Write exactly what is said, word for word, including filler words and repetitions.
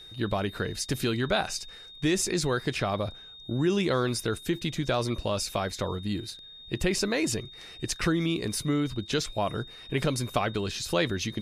your body craves to feel your best. This is where Ka'Chava really earns their fifty-two thousand plus five-star reviews. It tastes amazing. It's creamy and smooth with just water, and it comes in five delicious flavors. You can